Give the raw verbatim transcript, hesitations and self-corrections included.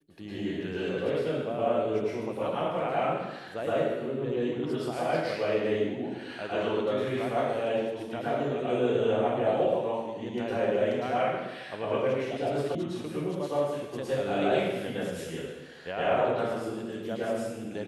Die Deutschland war schon von Anfang an, seit Gründung der E U, das Zahlschwein der E U. Also natürlich Frankreich, Großbritannien, alle haben ja auch noch ihren Teil eingetragen, aber wenn ich alles zu fünfundzwanzig Prozent allein finanziert. Ja, und das sind die ganzen